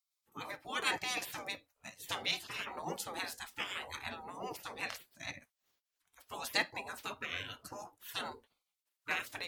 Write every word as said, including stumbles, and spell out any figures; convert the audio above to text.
Og vi bruger den del, som vi, som vi ikke har nogen som helst erfaringer, eller nogen som helst øh, forudsætninger for bare at kunne sådan, bare fordi